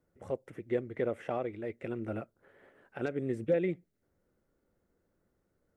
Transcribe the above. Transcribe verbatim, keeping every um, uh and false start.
خط في الجنب كده في شعري، لا الكلام ده لا. انا بالنسبه لي